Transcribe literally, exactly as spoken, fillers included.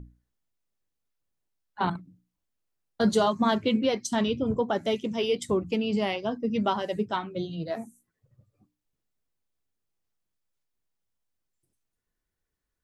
हाँ, और job market भी अच्छा नहीं, तो उनको पता है कि भाई ये छोड़ के नहीं जाएगा क्योंकि बाहर अभी काम मिल नहीं रहा है।